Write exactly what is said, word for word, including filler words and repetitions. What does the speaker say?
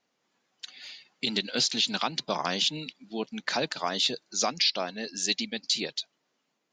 In den östlichen Randbereichen wurden kalkreiche Sandsteine sedimentiert.